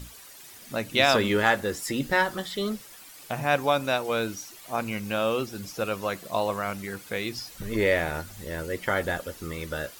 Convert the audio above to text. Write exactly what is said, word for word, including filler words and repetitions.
Like, yeah. So you had the C PAP machine? I had one that was on your nose instead of, like, all around your face. Yeah, yeah, they tried that with me, but